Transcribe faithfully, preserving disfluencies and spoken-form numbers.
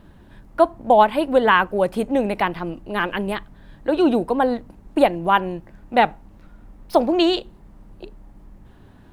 ก็บอสให้เวลากูอาทิตย์หนึ่งในการทำงานอันเนี้ยแล้วอยู่ๆก็มาเปลี่ยนวันแบบส่งพรุ่งนี้